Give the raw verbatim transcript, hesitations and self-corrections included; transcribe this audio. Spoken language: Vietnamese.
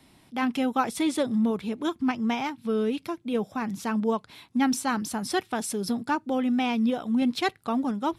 đang kêu gọi xây dựng một hiệp ước mạnh mẽ với các điều khoản ràng buộc nhằm giảm sản xuất và sử dụng các polymer nhựa nguyên chất có nguồn gốc